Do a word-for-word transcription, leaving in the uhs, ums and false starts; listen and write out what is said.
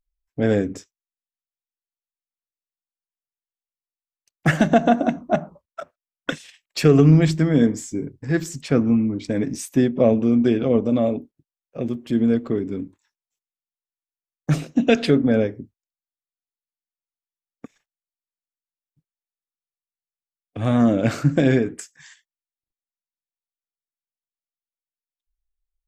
Evet. Çalınmış değil mi hepsi? Hepsi çalınmış. Yani isteyip aldığın değil, oradan al, alıp cebine koydun. Çok merak ettim. Ha, evet.